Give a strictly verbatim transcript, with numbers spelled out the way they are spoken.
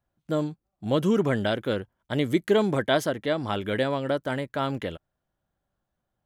रत्नम, मधुर भंडारकर आनी विक्रम भट्टासारक्या म्हालगड्यांवांगडा ताणें काम केलां.